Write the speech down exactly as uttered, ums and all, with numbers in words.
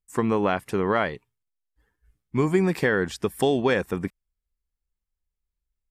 from the left to the right, moving the carriage the full width of the